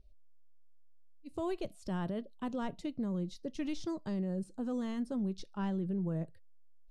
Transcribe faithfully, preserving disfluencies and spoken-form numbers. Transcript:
Before we get started, I'd like to acknowledge the traditional owners of the lands on which I live and work,